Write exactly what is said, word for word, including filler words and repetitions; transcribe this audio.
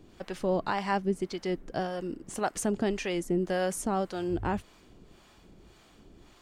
Before I have visited um, some countries in the southern Africa.